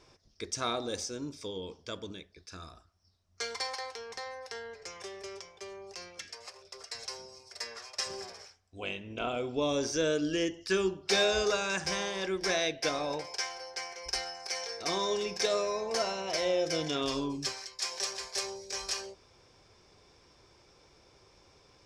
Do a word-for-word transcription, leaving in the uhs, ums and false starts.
Guitar lesson for double neck guitar. When I was a little girl, I had a rag doll, the only doll I ever known.